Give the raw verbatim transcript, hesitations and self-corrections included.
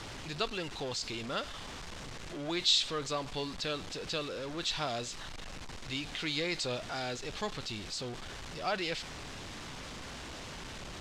the doubling co-schema, which for example tell tell uh, which has the creator as a property. So the I D F